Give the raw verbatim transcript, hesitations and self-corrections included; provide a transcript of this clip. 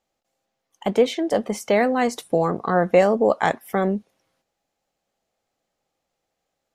Editions of the sterilized form are available at from